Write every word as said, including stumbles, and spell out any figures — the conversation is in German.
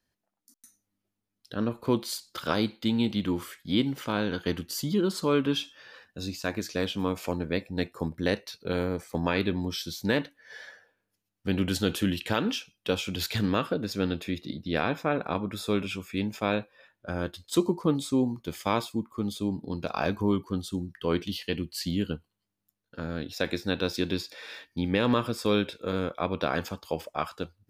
Dann noch kurz drei Dinge, die du auf jeden Fall reduzieren solltest. Also ich sage jetzt gleich schon mal vorneweg, nicht komplett äh, vermeiden musst du es nicht. Wenn du das natürlich kannst, darfst du das gern machen, das wäre natürlich der Idealfall, aber du solltest auf jeden Fall äh, den Zuckerkonsum, den Fastfood-Konsum und den Alkoholkonsum deutlich reduzieren. Äh, ich sage jetzt nicht, dass ihr das nie mehr machen sollt, äh, aber da einfach drauf achten.